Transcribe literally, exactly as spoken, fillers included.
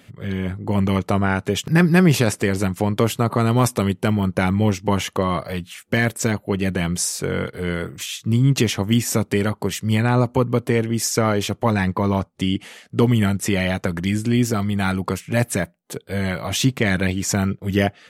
gondoltam át, és nem, nem is ezt érzem fontosnak, hanem azt, amit te mondtál most, Baska, egy perce, hogy Adams ö, ö, nincs, és ha visszatér, akkor is milyen állapotba tér vissza, és a palánk alatti dominanciáját a Grizzlies, ami náluk a recept a sikerre, hiszen ugye